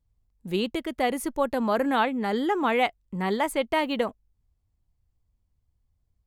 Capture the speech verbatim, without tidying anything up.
வீட்டுக்கு தரிசு போட்ட மறுநாள் நல்ல மழை, நல்லா செட் ஆகிடும்.